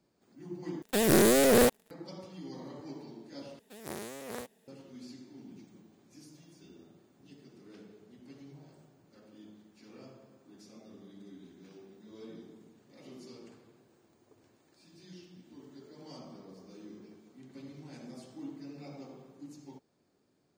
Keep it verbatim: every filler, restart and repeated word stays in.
Любой кропотливо работал каждую секундочку. Действительно, некоторые не понимают, как и вчера Александр Григорьевич говорил. Кажется, сидишь и только команды раздаешь, не понимая, насколько надо быть спокойным.